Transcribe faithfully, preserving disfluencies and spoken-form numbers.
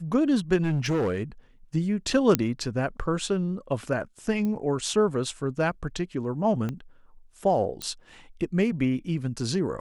good has been enjoyed, the utility to that person of that thing or service for that particular moment falls. It may be even to zero.